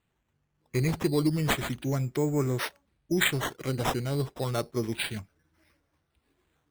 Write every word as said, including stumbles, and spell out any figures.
En este volumen se sitúan todos los usos relacionados con la producción.